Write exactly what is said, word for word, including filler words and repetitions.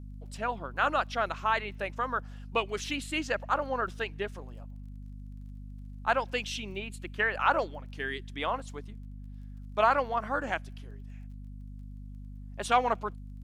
Don't tell her. Now, I'm not trying to hide anything from her, but when she sees that, I don't want her to think differently of them. I don't think she needs to carry it. I don't want to carry it, to be honest with you. But I don't want her to have to carry that. And so I want to protect